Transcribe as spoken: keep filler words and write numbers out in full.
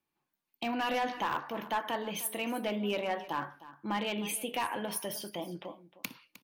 È una realtà portata all'estremo dell'irrealtà, ma realistica allo stesso tempo.